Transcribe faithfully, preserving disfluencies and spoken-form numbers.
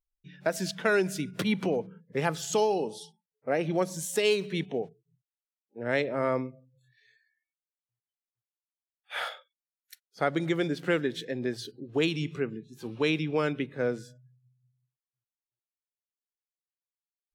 That's his currency. People. They have souls, right? He wants to save people, right? Um, so I've been given this privilege and this weighty privilege. It's a weighty one because